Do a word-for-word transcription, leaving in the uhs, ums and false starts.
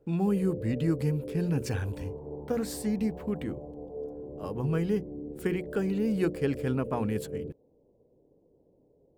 म यो video game खेल्न चाहन्थेँ तर सिडी फुट्यो। अब मैले फेरि कहिल्यै यो खेल खेल्न पाउने छैन।